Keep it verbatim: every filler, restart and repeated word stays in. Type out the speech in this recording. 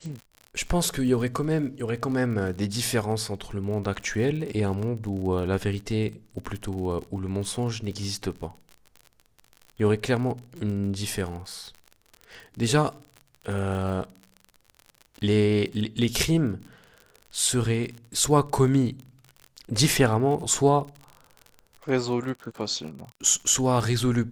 Je pense qu'il y aurait quand même, il y aurait quand même euh, des différences entre le monde actuel et un monde où euh, la vérité, ou plutôt euh, où le mensonge n'existe pas. Il y aurait clairement une différence. Déjà, euh, les, les, les crimes seraient soit commis différemment, soit, Résolu plus facilement. soit résolus